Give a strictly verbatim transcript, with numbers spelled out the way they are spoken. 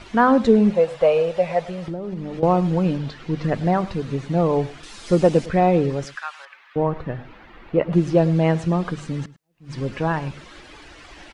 Now during this day there had been blowing a warm wind which had melted the snow, so that the prairie was covered with water, yet this young man's moccasins were dry.